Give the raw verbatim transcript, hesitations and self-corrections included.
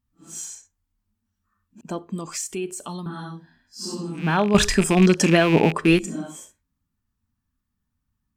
dat nog steeds allemaal zo normaal wordt gevonden, terwijl we ook weten dat